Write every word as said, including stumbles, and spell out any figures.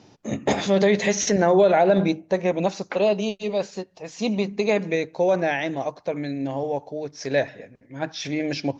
فده تحس ان هو العالم بيتجه بنفس الطريقه دي، بس تحسيه بيتجه بقوه ناعمه اكتر من ان هو قوه سلاح. يعني ما عادش فيه، مش